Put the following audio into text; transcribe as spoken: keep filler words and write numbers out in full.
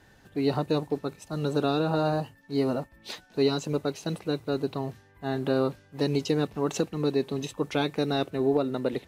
तो यहाँ पे आपको पाकिस्तान नज़र आ रहा है ये वाला। तो यहाँ से मैं पाकिस्तान सेलेक्ट कर देता हूँ एंड देन नीचे मैं अपना व्हाट्सएप नंबर देता हूँ। जिसको ट्रैक करना है अपने वो वाला नंबर लिख